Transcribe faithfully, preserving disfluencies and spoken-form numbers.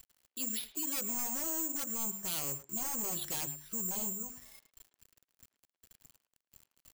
e vestida de uma longo avental e um rasgado sorriso,